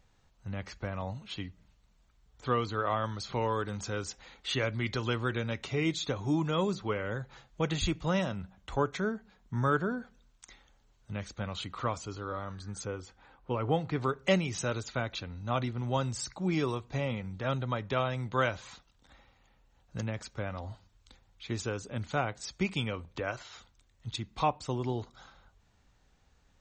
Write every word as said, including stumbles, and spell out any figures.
The next panel, she throws her arms forward and says, "She had me delivered in a cage to who knows where. What does she plan? Torture? Murder?" The next panel, she crosses her arms and says, "Well, I won't give her any satisfaction, not even one squeal of pain, down to my dying breath." The next panel, she says, "In fact, speaking of death," and she pops a little